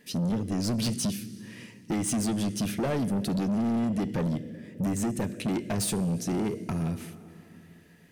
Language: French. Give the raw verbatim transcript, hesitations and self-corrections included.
définir des objectifs. Et ces objectifs-là, ils vont te donner des paliers, des étapes clés à surmonter, à